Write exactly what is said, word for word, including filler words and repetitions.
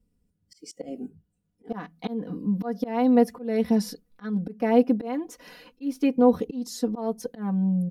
systeem. Ja, en wat jij met collega's aan het bekijken bent, is dit nog iets wat um,